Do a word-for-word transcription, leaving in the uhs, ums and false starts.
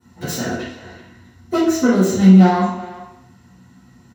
episode. Thanks for listening, y'all.